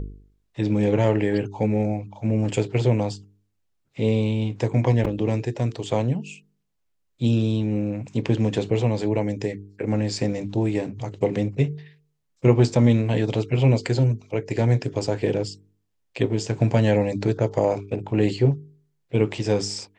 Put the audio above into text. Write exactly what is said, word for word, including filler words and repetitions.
Es muy agradable ver cómo, cómo muchas personas eh, te acompañaron durante tantos años y, y pues muchas personas seguramente permanecen en tu vida actualmente, pero pues también hay otras personas que son prácticamente pasajeras, que pues te acompañaron en tu etapa del colegio, pero quizás